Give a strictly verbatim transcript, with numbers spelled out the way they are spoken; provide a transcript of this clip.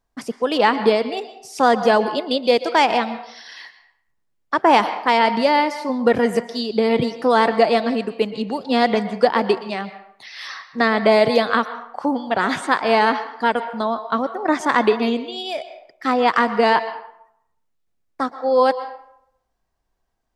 masih kuliah, dia ini sejauh ini dia itu kayak yang apa ya, kayak dia sumber rezeki dari keluarga yang ngehidupin ibunya dan juga adiknya. Nah, dari yang aku merasa ya, Kartno, aku tuh merasa adiknya ini kayak agak takut